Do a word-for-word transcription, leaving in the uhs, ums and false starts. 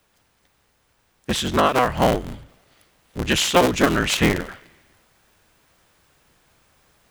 This is not our home. We're just sojourners here.